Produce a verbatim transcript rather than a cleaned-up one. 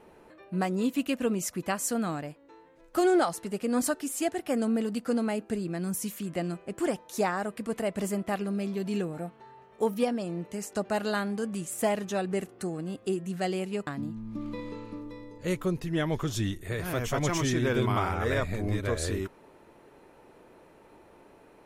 Magnifiche promiscuità sonore. Con un ospite che non so chi sia perché non me lo dicono mai prima, non si fidano, eppure è chiaro che potrei presentarlo meglio di loro. Ovviamente sto parlando di Sergio Albertoni e di Valerio Cani. E continuiamo così, eh, eh, facciamoci, facciamoci del, del male, male appunto, direi. Sì.